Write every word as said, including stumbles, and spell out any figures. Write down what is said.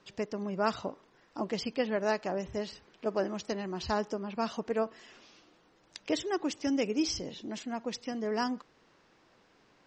respeto muy bajo, aunque sí que es verdad que a veces lo podemos tener más alto, más bajo, pero que es una cuestión de grises, no es una cuestión de blanco.